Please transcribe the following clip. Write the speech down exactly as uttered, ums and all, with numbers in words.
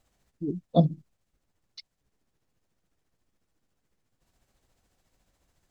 Giusto.